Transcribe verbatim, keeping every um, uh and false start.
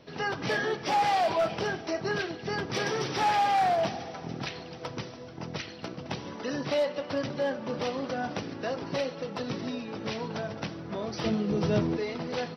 뜨뜻해 와 뜨뜻해 뜨뜻해 दिल है तो फिर दर्द होगा दर्द है तो दिल ही होगा मौसम गुजरते